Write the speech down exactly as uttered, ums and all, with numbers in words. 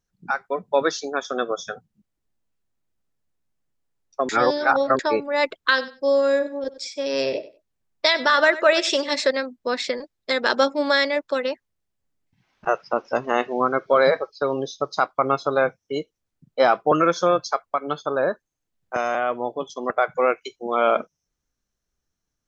আকবর কবে সিংহাসনে বসেন? সম্রাট আরো উম, আরো কি? সম্রাট আকবর হচ্ছে তার বাবার পরে সিংহাসনে বসেন, তার বাবা হুমায়ুনের পরে। আচ্ছা আচ্ছা, হ্যাঁ, হুমায়ুনের পরে হচ্ছে উনিশশো ছাপ্পান্ন সালে আর কি, পনেরোশো ছাপ্পান্ন সালে আহ মোগল সম্রাট আকবর আর কি হুমা-